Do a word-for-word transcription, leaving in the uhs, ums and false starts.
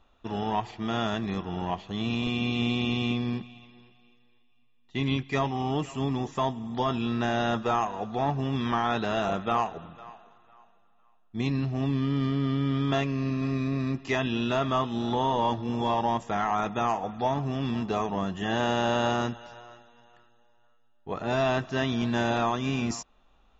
الرحمن الرحيم تلك الرسل فضلنا بعضهم على بعض منهم من كلم الله ورفع بعضهم درجات وآتينا عيسى